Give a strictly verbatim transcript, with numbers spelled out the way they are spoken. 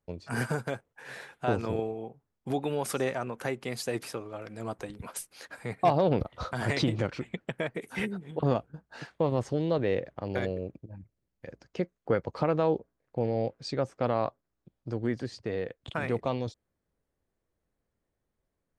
感じで。あそうそう。の、僕もそれ、あの、体験したエピソードがあるんで、また言います。あ、そうなん。あ、はい。気になる。まあまあ、まあまあ、そんなで、あはい。の、なんえっと、結構やっぱ体を、このしがつから独立して、はい。旅館の